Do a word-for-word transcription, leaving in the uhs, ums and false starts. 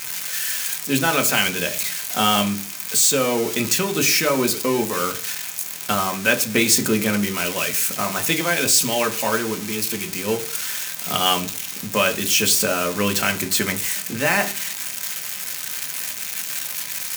there's not enough time in the day. Um, so until the show is over, um, that's basically going to be my life. Um, I think if I had a smaller part, it wouldn't be as big a deal. Um, but it's just uh, really time consuming. That